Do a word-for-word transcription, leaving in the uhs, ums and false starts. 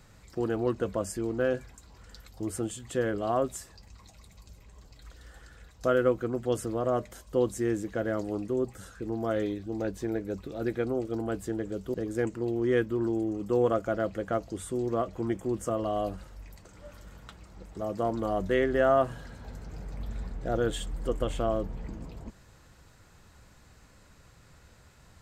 pune multă pasiune, cum sunt și ceilalți. Pare rău că nu pot să vă arat toți iezii care am vândut, că nu mai, nu mai țin legătură, adică nu că nu mai țin legătură. De exemplu, iedul lui Dora care a plecat cu sura, cu micuța la, la doamna Adelia, iarăși tot așa.